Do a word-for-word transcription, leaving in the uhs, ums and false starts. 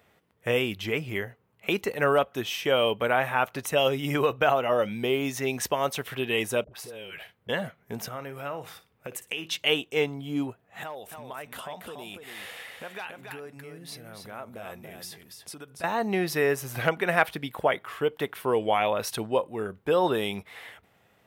Hey, Jay here. Hate to interrupt this show, but I have to tell you about our amazing sponsor for today's episode. Yeah, it's Hanu Health. That's H A N U Health, Health my, company. my company. I've got, I've got good, good news and I've got, bad, bad news. news. So the bad news is, is that I'm going to have to be quite cryptic for a while as to what we're building.